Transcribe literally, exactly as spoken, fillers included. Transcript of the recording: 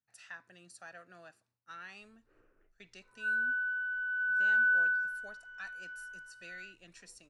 happening. So I don't know if I'm predicting them or the fourth. I, it's it's very interesting.